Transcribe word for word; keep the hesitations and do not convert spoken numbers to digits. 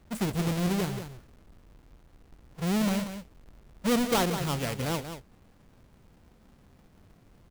สื่อที่มันรู้หรือยังรู้ไหมเรื่องกลายเป็นข่าวใหญ่ไปแล้ว